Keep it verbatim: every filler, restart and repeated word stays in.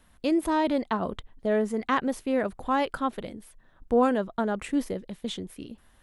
Inside and out, there is an atmosphere of quiet confidence, born of unobtrusive efficiency.